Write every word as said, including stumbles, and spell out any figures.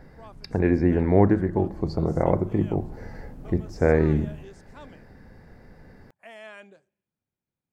and it is even more difficult for some of our other people. It's a